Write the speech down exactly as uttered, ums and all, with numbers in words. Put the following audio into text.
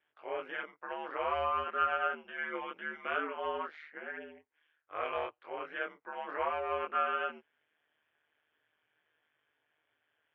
Troisième plongeade du haut du Mel Rocher. Alors troisième plongeade.